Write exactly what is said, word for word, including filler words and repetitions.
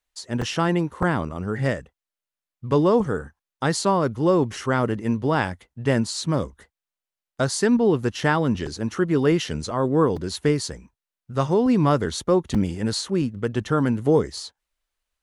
and a shining crown on her head. Below her, I saw a globe shrouded in black, dense smoke. A symbol of the challenges and tribulations our world is facing. The Holy Mother spoke to me in a sweet but determined voice.